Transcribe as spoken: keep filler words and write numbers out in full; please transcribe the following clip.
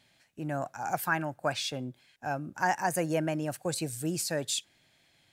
You know, a final question. Um, as a Yemeni, of course, you've researched